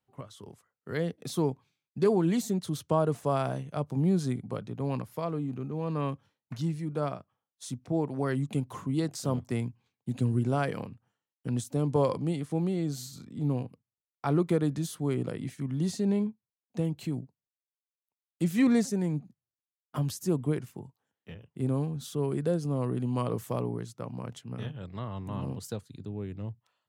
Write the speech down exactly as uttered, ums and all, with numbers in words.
crossover, right? So they will listen to Spotify, Apple Music, but they don't want to follow you. They don't want to give you that support where you can create something you can rely on. Understand? But me, for me, is, you know, I look at it this way. Like, if you're listening, thank you. If you're listening, I'm still grateful. Yeah. You know? So it does not really matter followers that much, man. Yeah, no, no. You know? Most definitely either way, you know?